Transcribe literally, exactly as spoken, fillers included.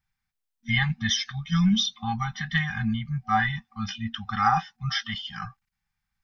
Während des Studiums arbeitete er nebenbei als Lithograph und Stecher.